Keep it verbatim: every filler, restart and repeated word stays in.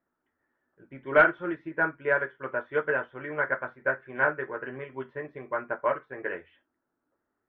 El titular sol·licita ampliar l'explotació per assolir una capacitat final de quatre mil vuit-cents cinquanta porcs en greix.